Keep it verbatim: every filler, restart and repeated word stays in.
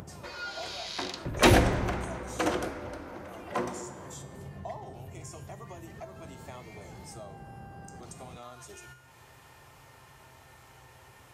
Oh, okay, so everybody, everybody found a way. So what's going on, Susan?